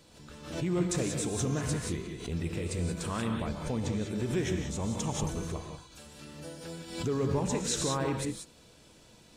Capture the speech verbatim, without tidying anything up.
He rotates automatically, indicating the time by pointing at the divisions on top of the clock. The robotic scribes